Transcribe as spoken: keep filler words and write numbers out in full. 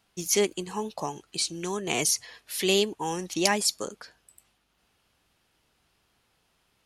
dessert in Hong Kong is known as "flame on the iceberg".